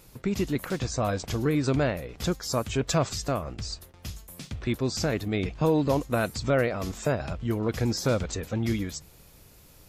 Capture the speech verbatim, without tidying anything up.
repeatedly criticized Theresa May, took such a tough stance. People say to me, hold on, that's very unfair, you're a conservative and you used